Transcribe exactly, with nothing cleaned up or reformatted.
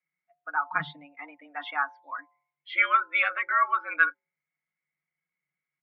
without questioning anything that she asked for. She was, the other girl was in the...